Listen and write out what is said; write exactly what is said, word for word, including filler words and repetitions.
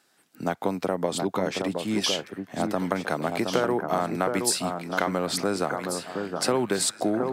Na kontrabas Lukáš Rytíř, já tam brnkám na kytaru a na bicí Kamil Slezák. Celou desku